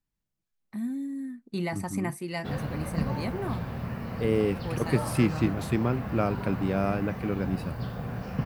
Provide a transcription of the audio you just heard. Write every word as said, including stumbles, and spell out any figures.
Ah, ¿y las hacen Ujú. así, la- las organiza el gobierno? Eh, ¿O es Creo que algo sí, sí, no privado? estoy mal, la alcaldía es la que lo organiza.